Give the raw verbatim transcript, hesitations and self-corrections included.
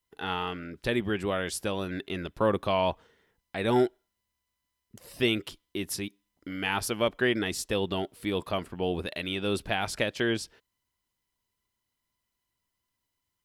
Um, Teddy Bridgewater is still in, in the protocol. I don't think it's a massive upgrade, and I still don't feel comfortable with any of those pass catchers.